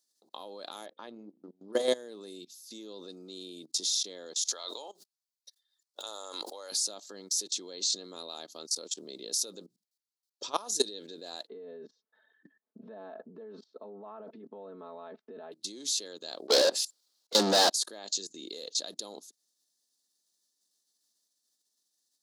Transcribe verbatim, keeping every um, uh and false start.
Oh, I, I rarely feel the need to share a struggle um, or a suffering situation in my life on social media. So the positive to that is that there's a lot of people in my life that I do share that with, and that scratches the itch. I don't